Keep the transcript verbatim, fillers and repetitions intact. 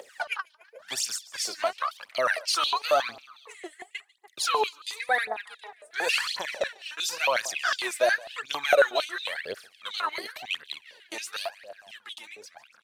This is this is my problem. All right, so um, so this is how I see it: is that no matter what your narrative, no matter what your community, is that your beginnings matter.